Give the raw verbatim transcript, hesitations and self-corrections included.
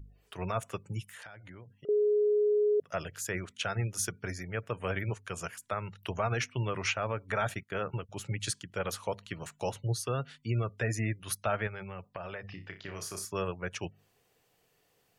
астронавтът Ник Хагю и Алексей Овчанин да се приземят аварийно в Казахстан. Това нещо нарушава графика на космическите разходки в космоса и на тези доставяне на палети, такива с вече от